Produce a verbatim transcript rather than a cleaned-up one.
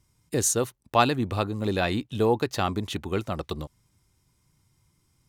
SF പല വിഭാഗങ്ങളിലായി ലോക ചാമ്പ്യൻഷിപ്പുകൾ നടത്തുന്നു.